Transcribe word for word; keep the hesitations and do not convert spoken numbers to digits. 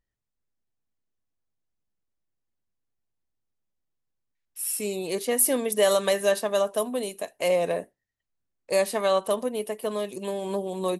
Sim, eu tinha ciúmes dela, mas eu achava ela tão bonita. Era. Eu achava ela tão bonita que eu não, não, não, não